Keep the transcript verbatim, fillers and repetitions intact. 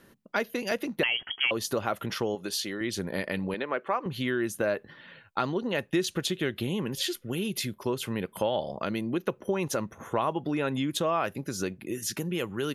I think I think Dallas could always still have control of this series and and win it. My problem here is that I'm looking at this particular game, and it's just way too close for me to call. I mean, with the points, I'm probably on Utah. I think this is a it's going to be a really